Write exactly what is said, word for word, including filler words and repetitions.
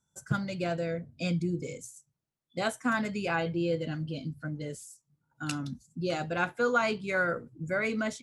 come together and do this. That's kind of the idea that I'm getting from this. Um, yeah, but I feel like you're very much